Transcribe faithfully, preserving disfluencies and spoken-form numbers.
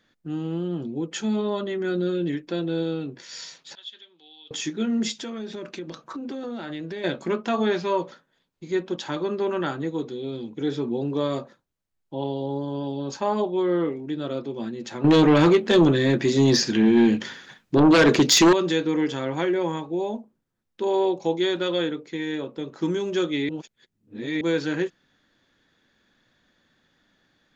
음 오천이면은 일단은 사실은 뭐 지금 시점에서 이렇게 막 큰 돈은 아닌데 그렇다고 해서 이게 또 작은 돈은 아니거든. 그래서 뭔가 어 사업을 우리나라도 많이 장려를 하기 때문에 비즈니스를 뭔가 이렇게 지원 제도를 잘 활용하고 또 거기에다가 이렇게 어떤 금융적인 내부에서